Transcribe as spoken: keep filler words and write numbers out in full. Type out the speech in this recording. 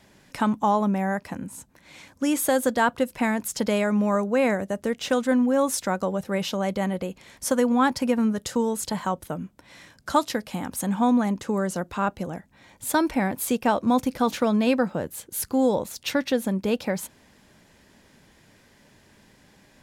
become all Americans. Lee says adoptive parents today are more aware that their children will struggle with racial identity, so they want to give them the tools to help them. Culture camps and homeland tours are popular. Some parents seek out multicultural neighborhoods, schools, churches, and daycare centers.